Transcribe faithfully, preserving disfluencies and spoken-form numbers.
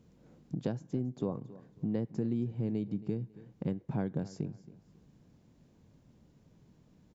Justin Zhuang, Natalie Hennedige and Parga Singh.